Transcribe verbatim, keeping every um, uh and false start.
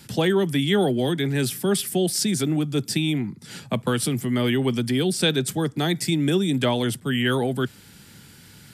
Player of the Year award in his first full season with the team. A person familiar with the deal said it's worth nineteen million dollars per year over